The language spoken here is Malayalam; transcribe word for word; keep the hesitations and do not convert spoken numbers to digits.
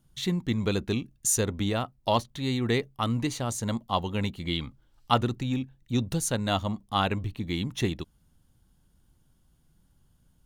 റഷ്യൻ പിൻബലത്തിൽ സെർബിയ ഓസ്ട്രിയയുടെ അന്ത്യശാസനം അവഗണിക്കുകയും അതിർത്തിയിൽ യുദ്ധസന്നാഹം ആരംഭിക്കുകയും ചെയ്തു.